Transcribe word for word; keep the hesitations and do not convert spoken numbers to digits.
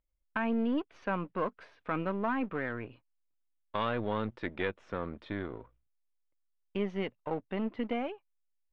I need some books from the library. I want to get some too. Is it open today?